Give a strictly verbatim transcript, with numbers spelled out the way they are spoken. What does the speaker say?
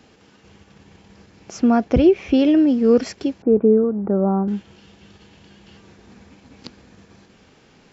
смотри фильм юрский период два